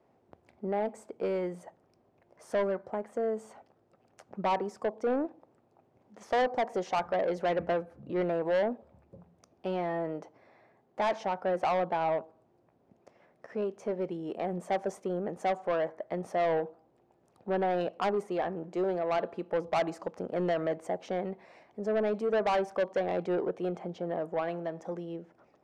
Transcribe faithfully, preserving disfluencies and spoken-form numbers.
Next is solar plexus body sculpting. The solar plexus chakra is right above your navel, and that chakra is all about creativity and self-esteem and self-worth. And so when I, obviously I'm doing a lot of people's body sculpting in their midsection, and so when I do their body sculpting, I do it with the intention of wanting them to leave